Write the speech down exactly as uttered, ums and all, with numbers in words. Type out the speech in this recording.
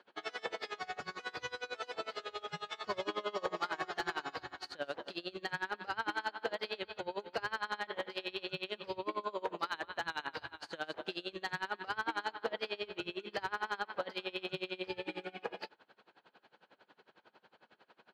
सकीना बा करे पुकार रे हो माता सकीना बा करे विलाप रे।